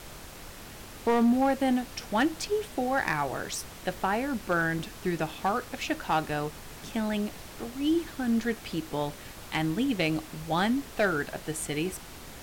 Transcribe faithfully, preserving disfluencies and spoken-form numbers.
For more than twenty-four hours, the fire burned through the heart of Chicago, killing three hundred people and leaving one-third of the city's